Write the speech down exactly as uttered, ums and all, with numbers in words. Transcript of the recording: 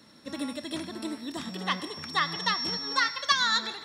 Kita gini, kita gini, kita gini, kita gini, kita gini, kita gini, kita gini, kita gini, kita gini.